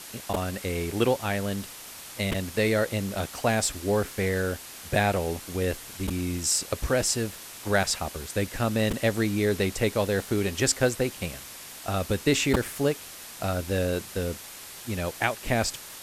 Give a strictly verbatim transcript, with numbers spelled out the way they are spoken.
on a little island, and they are in a class warfare battle with these oppressive grasshoppers. They come in every year, they take all their food, and just because they can. Uh, but this year, Flick, uh, the the you know outcast